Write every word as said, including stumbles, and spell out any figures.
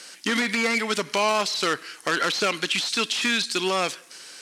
You may be angry with a boss or, or, or something, but you still choose to love